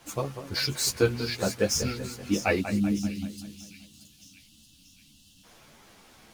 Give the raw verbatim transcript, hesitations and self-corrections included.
Opfer beschützten stattdessen die Eigenliebe.